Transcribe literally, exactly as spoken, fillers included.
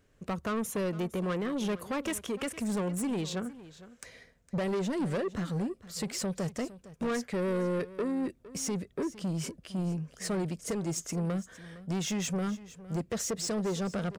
L'importance des témoignages, je crois. Qu'est-ce qui, qu'est-ce qu'ils vous ont dit, les gens? Ben les gens, ils veulent parler, ceux qui sont atteints, parce que eux, c'est eux qui, qui sont les victimes des stigmas, des jugements, des perceptions des gens par rapport